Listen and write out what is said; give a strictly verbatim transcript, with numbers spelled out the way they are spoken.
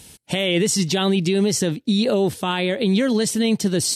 Hey, this is John Lee Dumas of E O Fire, and you're listening to the